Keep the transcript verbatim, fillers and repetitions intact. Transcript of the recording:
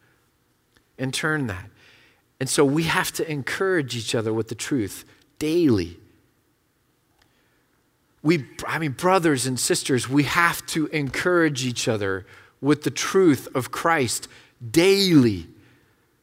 and turn that. And so we have to encourage each other with the truth daily. We, I mean, brothers and sisters, we have to encourage each other with the truth of Christ daily.